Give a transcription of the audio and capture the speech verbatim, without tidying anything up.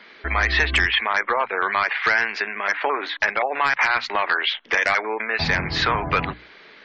my sisters, my brother, my friends, and my foes, and all my past lovers, that I will miss them so, but